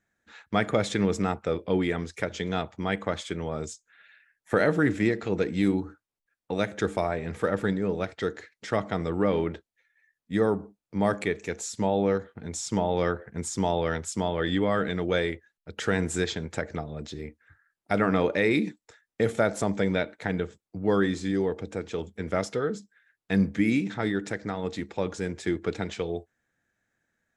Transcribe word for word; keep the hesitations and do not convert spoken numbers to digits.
My question was not the O E Ms catching up. My question was, for every vehicle that you electrify and for every new electric truck on the road, your market gets smaller and smaller and smaller and smaller. You are, in a way, a transition technology. I don't know, A, if that's something that kind of worries you or potential investors, and B, how your technology plugs into potential